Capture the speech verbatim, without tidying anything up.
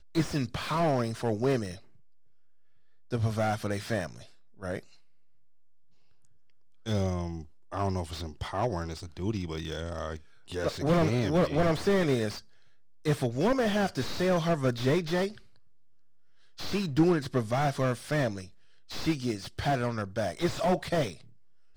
it's empowering for women to provide for their family, right? Um, I don't know if it's empowering. It's a duty, but yeah, I guess it what can. I'm, what, what I'm saying is, if a woman have to sell her vajayjay, she doing it to provide for her family. She gets patted on her back. It's okay.